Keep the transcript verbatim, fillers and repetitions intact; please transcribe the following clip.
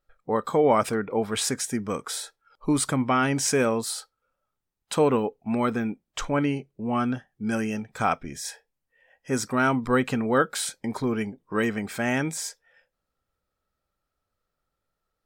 or co-authored over sixty books, whose combined sales total more than twenty-one million copies. His groundbreaking works, including Raving Fans,